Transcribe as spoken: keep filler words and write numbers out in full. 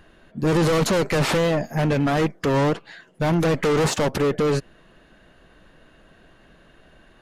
There is also a cafe and a night tour run by tourist operators.